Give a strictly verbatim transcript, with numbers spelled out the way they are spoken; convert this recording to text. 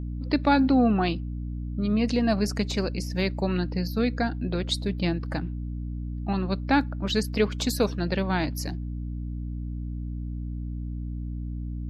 Ты подумай!» Немедленно выскочила из своей комнаты Зойка, дочь-студентка. «Он вот так уже с трех часов надрывается».